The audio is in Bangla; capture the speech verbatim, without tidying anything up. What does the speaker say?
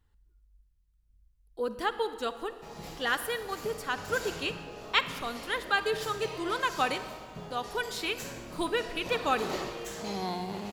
অধ্যাপক যখন ক্লাসের মধ্যে ছাত্রটিকে এক সন্ত্রাসবাদীর সঙ্গে তুলনা করেন তখন সে ক্ষোভে ফেটে পড়ে।